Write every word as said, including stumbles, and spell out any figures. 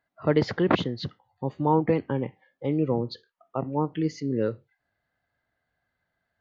Her descriptions of mountain and environs are markedly similar.